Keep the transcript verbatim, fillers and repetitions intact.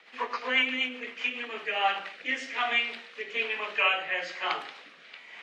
proclaiming the kingdom of God is coming, the kingdom of God has come.